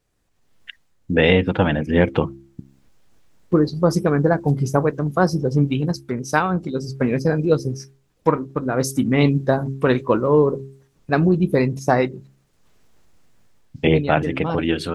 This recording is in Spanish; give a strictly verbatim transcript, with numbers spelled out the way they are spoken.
Ve, eso también es cierto. Por eso básicamente la conquista fue tan fácil. Los indígenas pensaban que los españoles eran dioses por, por la vestimenta, por el color, eran muy diferentes a ellos, Ve, venían parce, del qué mar. curioso